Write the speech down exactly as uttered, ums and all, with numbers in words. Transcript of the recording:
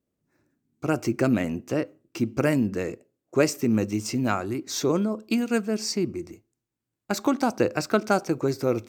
Praticamente chi prende questi medicinali sono irreversibili. Ascoltate, ascoltate questo articolo.